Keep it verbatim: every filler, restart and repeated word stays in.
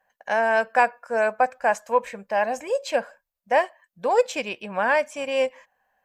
э, как э, подкаст, в общем-то, о различиях, да, дочери и матери,